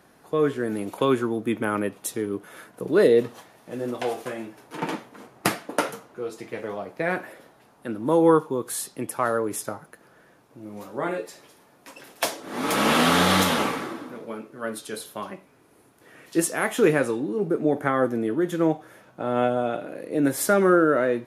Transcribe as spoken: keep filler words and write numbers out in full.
enclosure, and the enclosure will be mounted to the lid, and then the whole thing goes together like that, and the mower looks entirely stock. When we want to run it, it runs just fine. This actually has a little bit more power than the original. Uh, in the summer, I